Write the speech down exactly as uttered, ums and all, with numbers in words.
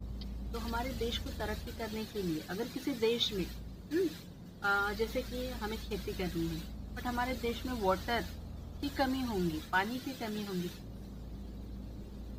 तो हमारे देश को तरक्की करने के लिए अगर किसी देश में आ, जैसे कि हमें खेती करनी है, बट हमारे देश में वाटर की कमी होंगी, पानी की कमी होंगी,